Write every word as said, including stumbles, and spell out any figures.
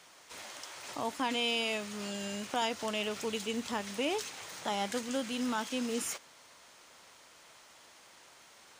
ওখানে প্রায় পনেরো কুড়ি দিন থাকবে, তাই এতগুলো দিন মাকে মিস